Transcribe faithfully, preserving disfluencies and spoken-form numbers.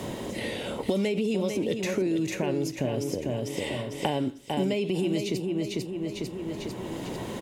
Well, maybe he well, wasn't maybe a he true wasn't a trans, trans person. person. Um, um, maybe he was maybe just. He was just. He was just. He was just.